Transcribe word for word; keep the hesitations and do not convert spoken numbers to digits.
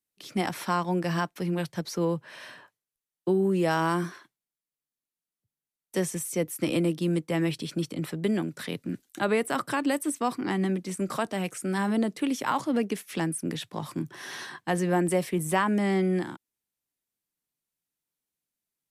eine Erfahrung gehabt, wo ich mir gedacht habe, so, oh ja, das ist jetzt eine Energie, mit der möchte ich nicht in Verbindung treten. Aber jetzt auch gerade letztes Wochenende mit diesen Kräuterhexen, da haben wir natürlich auch über Giftpflanzen gesprochen. Also wir waren sehr viel sammeln.